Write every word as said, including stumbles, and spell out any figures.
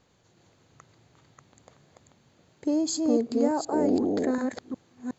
песни для утра